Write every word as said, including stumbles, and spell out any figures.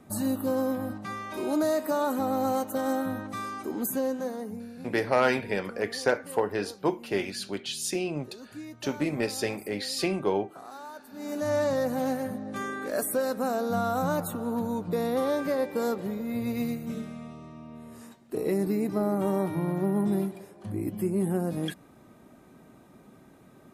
Behind him, except for his bookcase, which seemed to be missing a single,